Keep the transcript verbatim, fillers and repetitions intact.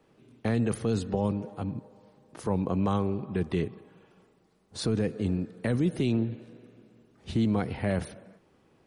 and the firstborn um, from among the dead, so that in everything he might have